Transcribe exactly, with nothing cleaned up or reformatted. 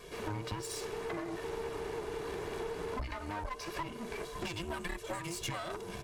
Curtis, uh, we don't know what to think. We didn't understand his job.